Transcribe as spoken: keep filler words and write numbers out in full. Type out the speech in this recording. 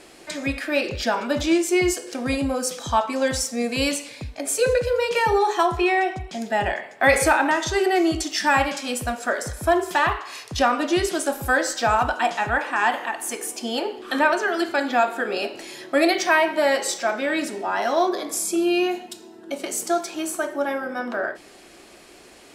Recreate Jamba Juice's three most popular smoothies and see if we can make it a little healthier and better. All right, so I'm actually gonna need to try to taste them first. Fun fact, Jamba Juice was the first job I ever had at sixteen, and that was a really fun job for me. We're gonna try the Strawberries Wild and see if it still tastes like what I remember.